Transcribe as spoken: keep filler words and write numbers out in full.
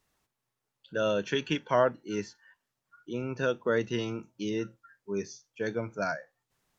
The tricky part is integrating it with Dragonfly.